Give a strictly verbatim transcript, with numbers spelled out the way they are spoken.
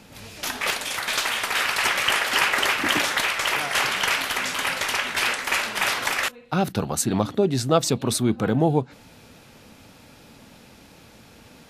Автор Василь Махно дізнався про свою перемогу